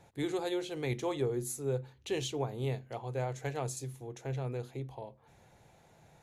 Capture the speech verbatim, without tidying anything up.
比如说他就是每周有一次正式晚宴，然后大家穿上西服，穿上那个黑袍。